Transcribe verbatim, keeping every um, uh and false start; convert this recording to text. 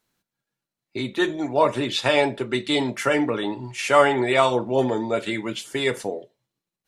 He didn't want his hand to begin trembling, showing the old woman that he was fearful.